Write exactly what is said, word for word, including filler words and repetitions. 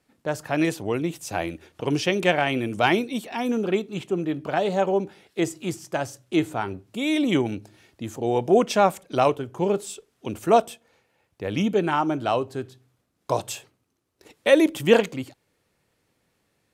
Das kann es wohl nicht sein. Drum schenke reinen Wein ich ein und red nicht um den Brei herum. Es ist das Evangelium. Die frohe Botschaft lautet kurz und flott. Der liebe Name lautet Gott. Er liebt wirklich.